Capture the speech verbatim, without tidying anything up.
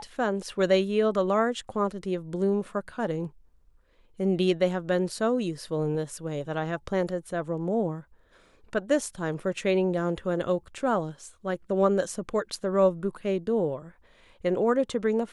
fence where they yield a large quantity of bloom for cutting. Indeed, they have been so useful in this way that I have planted several more, but this time for training down to an oak trellis, like the one that supports the row of bouquet d'or, in order to bring the